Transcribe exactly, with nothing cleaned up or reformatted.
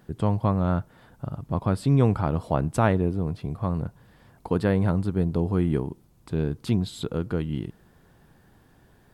状况啊，啊，包括信用卡的还债的这种情况呢，国家银行这边都会有这近十二个月。